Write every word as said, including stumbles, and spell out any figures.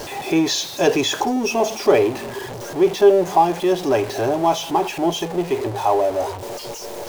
His, at his schools of trade, written five years later, was much more significant, however.